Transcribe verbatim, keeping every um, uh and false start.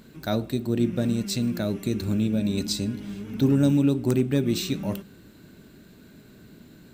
কাউকে গরিব বানিয়েছেন, কাউকে ধনী বানিয়েছেন। তুলনামূলক গরিবরা বেশি অর্থ